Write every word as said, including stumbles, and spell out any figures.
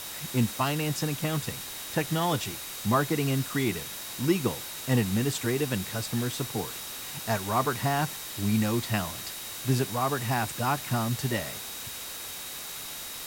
In finance and accounting, technology, marketing and creative, legal, and administrative and customer support. At Robert Half, we know talent. Visit robert half dot com today.